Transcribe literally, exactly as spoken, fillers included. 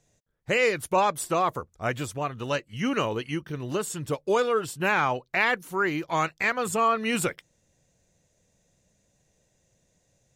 Hey, it's Bob Stauffer. I just wanted to let you know that you can listen to Oilers Now ad-free on Amazon Music.